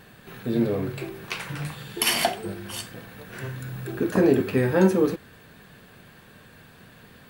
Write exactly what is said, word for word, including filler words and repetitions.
이 정도 넣을게. 끝에는 이렇게 하얀색으로